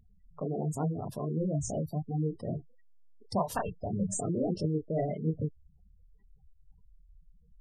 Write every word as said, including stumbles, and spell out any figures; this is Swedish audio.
kommer ens andra från nya sig för att man inte tar fajten liksom. Det är egentligen lite, lite